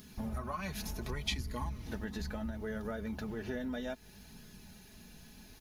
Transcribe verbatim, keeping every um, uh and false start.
arrived. The bridge is gone. The bridge is gone and we're arriving to, we're here in Miami.